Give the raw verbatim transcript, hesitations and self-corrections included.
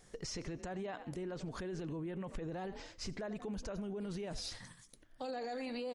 secretaria de las Mujeres del Gobierno Federal. Citlali, ¿cómo estás? Muy buenos días. Hola, Gaby, bien,